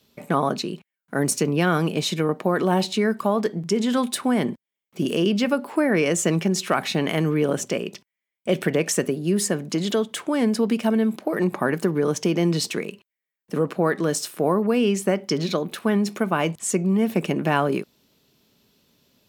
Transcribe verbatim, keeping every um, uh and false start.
technology. Ernst and Young issued a report last year called Digital Twin, the Age of Aquarius in Construction and Real Estate. It predicts that the use of digital twins will become an important part of the real estate industry. The report lists four ways that digital twins provide significant value.